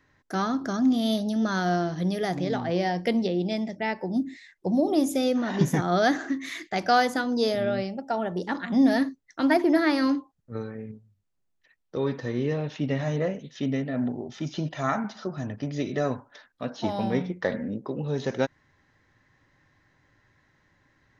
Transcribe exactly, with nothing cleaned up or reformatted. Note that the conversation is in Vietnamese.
Có có nghe nhưng mà hình như là thể Ừ. loại ờ, kinh dị nên thật ra cũng cũng muốn đi xem mà bị sợ á. Tại coi xong về Ừ. rồi mất công là bị ám ảnh nữa. Ông thấy phim đó hay không? Rồi tôi thấy ờ, phim đấy hay đấy, phim đấy là bộ phim trinh thám chứ không hẳn là kinh dị đâu, nó Ồ. chỉ có mấy cái cảnh cũng hơi giật gân.